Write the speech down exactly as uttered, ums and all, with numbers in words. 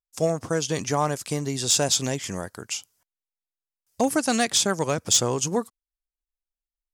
former President John F. Kennedy's assassination records. Over the next several episodes, we're